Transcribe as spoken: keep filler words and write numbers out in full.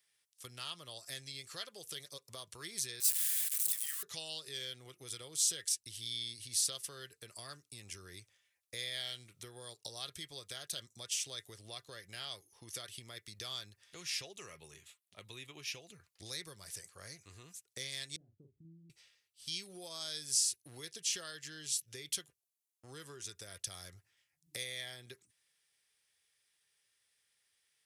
phenomenal. And the incredible thing about Brees is, if you recall, in what was it, oh six, he he suffered an arm injury, and there were a lot of people at that time, much like with Luck right now, who thought he might be done. It was shoulder, I believe. I believe it was shoulder. Labrum, I think, right? Mm-hmm. And yeah, he was with the Chargers. They took Rivers at that time, and